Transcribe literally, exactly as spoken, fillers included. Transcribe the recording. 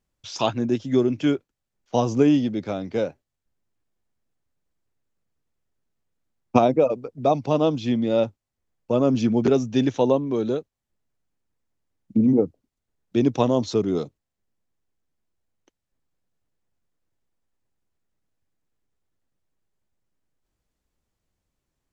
sahnedeki görüntü fazla iyi gibi kanka. Kanka ben Panamcıyım ya. Panamcıyım. O biraz deli falan böyle. Bilmiyorum. Beni Panam sarıyor.